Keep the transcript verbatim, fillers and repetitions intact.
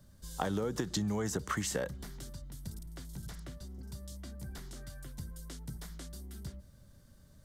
I load the denoiser preset.